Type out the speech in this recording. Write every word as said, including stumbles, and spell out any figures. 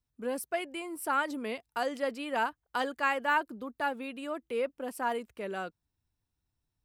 बृहस्पति दिन साँझमे अल जजीरा अल कायदाक दूटा वीडियो टेप प्रसारित कयलक।